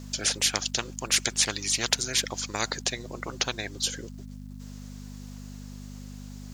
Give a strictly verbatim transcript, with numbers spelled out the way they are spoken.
Wirtschaftswissenschaften und spezialisierte sich auf Marketing und Unternehmensführung.